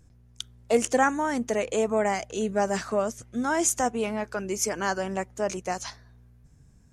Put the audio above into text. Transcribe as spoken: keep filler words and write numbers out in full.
El tramo entre Évora y Badajoz no está bien acondicionado en la actualidad.